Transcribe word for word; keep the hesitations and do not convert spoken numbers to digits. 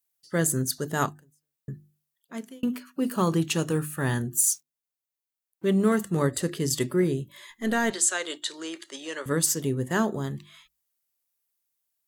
presence without concern. I think we called each other friends. When Northmore took his degree, and I decided to leave the university without one,